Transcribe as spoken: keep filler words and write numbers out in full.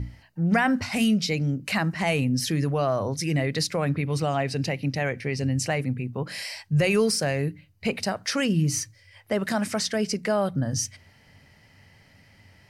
rampaging campaigns through the world, you know, destroying people's lives and taking territories and enslaving people, they also picked up trees. They were kind of frustrated gardeners.